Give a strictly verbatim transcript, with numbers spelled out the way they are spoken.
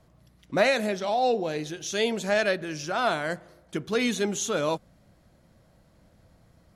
Man has always, it seems, had a desire to please himself.